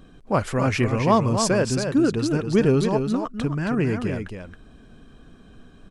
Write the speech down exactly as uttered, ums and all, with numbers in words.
Why, Fra Girolamo said as good as that widows ought not to marry again.